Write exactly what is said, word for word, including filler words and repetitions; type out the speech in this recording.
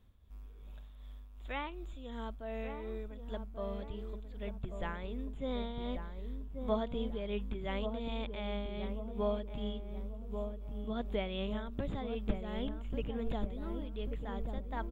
Friends यहाँ पर मतलब बहुत ही खूबसूरत डिज़ाइंस हैं, बहुत ही प्यारे डिज़ाइन है एंड बहुत ही बहुत बहुत प्यारे हैं यहाँ पर सारे डिज़ाइंस। लेकिन मैं चाहती हूँ वीडियो के साथ साथ आप